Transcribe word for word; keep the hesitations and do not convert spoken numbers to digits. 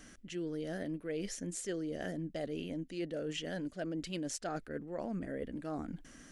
Julia and Grace and Celia and Betty and Theodosia and Clementina Stockard were all married and gone.